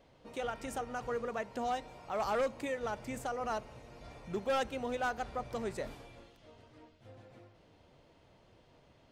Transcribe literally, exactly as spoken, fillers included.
লাঠি চালনা কৰিবলৈ বাধ্য হয় আৰু আৰক্ষীৰ লাঠি চালনাত দুগৰাকী মহিলা আঘাতপ্ৰাপ্ত হৈছে।